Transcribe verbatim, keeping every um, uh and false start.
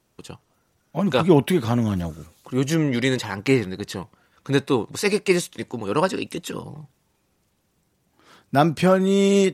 거죠. 아니 그러니까 그게 어떻게 가능하냐고. 요즘 유리는 잘 안 깨지는데 그렇죠. 근데 또 뭐 세게 깨질 수도 있고 뭐 여러 가지가 있겠죠. 남편이